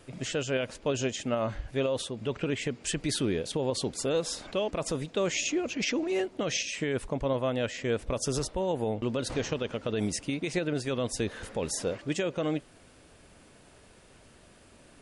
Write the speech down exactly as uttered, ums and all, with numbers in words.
Myślę, że jak spojrzeć na wiele osób, do których się przypisuje słowo sukces, to pracowitość i oczywiście umiejętność wkomponowania się w pracę zespołową. Lubelski Ośrodek Akademicki jest jednym z wiodących w Polsce. Wydział Ekonomii